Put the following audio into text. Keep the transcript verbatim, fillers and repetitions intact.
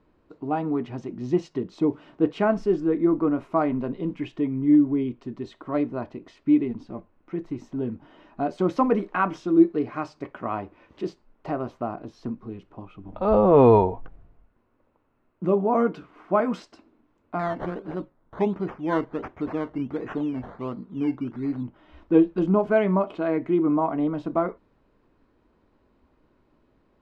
language has existed. So the chances that you're going to find an interesting new way to describe that experience are pretty slim. Uh, so somebody absolutely has to cry. Just tell us that as simply as possible. Oh. The word whilst, uh, the, the pompous word that's preserved in British English for no good reason. There's, there's not very much I agree with Martin Amis about.